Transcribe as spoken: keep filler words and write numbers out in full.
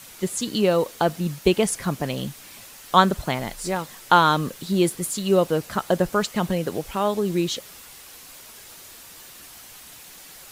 the C E O of the biggest company on the planet. Yeah. Um, he is the C E O of the, co- of the first company that will probably reach